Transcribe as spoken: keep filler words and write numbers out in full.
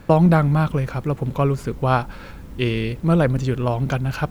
ร้องดังมากเลยครับแล้วผมก็รู้สึกว่าเอเมื่อไหร่มันจะหยุดร้องกันนะครับ